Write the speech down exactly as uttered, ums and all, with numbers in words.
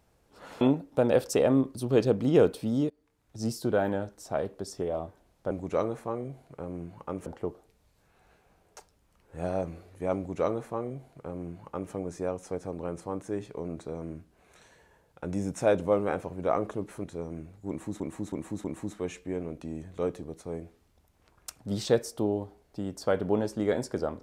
Beim F C M super etabliert. Wie siehst du deine Zeit bisher? Wir haben gut angefangen. Ähm, Anfang Club. Ja, wir haben gut angefangen, ähm, Anfang des Jahres zweitausenddreiundzwanzig, und ähm, an diese Zeit wollen wir einfach wieder anknüpfen und ähm, guten Fußball, guten Fußball, guten Fußball, guten Fußball spielen und die Leute überzeugen. Wie schätzt du die zweite Bundesliga insgesamt?